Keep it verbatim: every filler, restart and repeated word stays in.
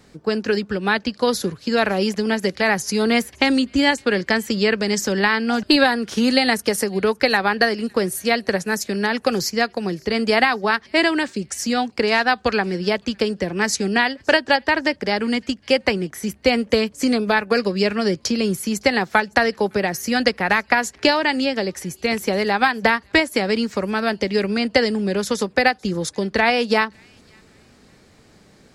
Encuentro diplomático surgido a raíz de unas declaraciones emitidas por el canciller venezolano Iván Gil, en las que aseguró que la banda delincuencial transnacional conocida como el Tren de Aragua era una ficción creada por la mediática internacional para tratar de crear una etiqueta inexistente. Sin embargo, el gobierno de Chile insiste en la falta de cooperación de Caracas, que ahora niega la existencia de la banda, pese a haber informado anteriormente de numerosos operativos contra ella.